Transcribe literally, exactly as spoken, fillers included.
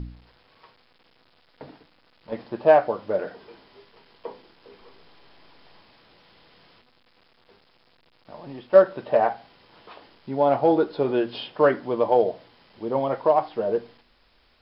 Makes the tap work better. Now when you start the tap, you want to hold it so that it's straight with the hole. We don't want to cross thread it.